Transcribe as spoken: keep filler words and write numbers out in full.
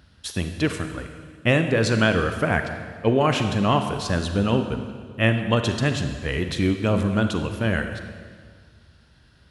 think differently. And as a matter of fact, a Washington office has been opened, and much attention paid to governmental affairs.